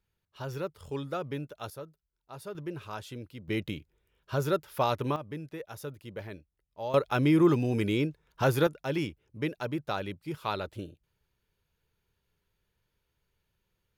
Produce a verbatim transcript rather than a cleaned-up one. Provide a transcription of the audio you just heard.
حضرت خلدہ بنت اسد، اسد بن ہاشم کی بیٹی، حضرت فاطمہ بنتِ اسد کی بہن اور امیر المومنین حضرت علی بن ابی طالب کی خالہ تھیں۔